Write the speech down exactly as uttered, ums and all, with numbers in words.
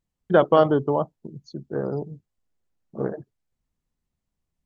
Ça dépend de toi. Super. Ouais.